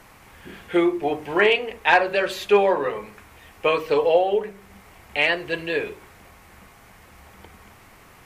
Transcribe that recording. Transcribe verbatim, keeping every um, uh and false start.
who will bring out of their storeroom both the old and the new.